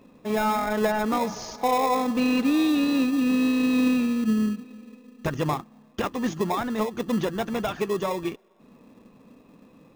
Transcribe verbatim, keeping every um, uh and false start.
يعلم الصابرين। तर्जमा, क्या तुम इस गुमान में हो कि तुम जन्नत में दाखिल हो जाओगे?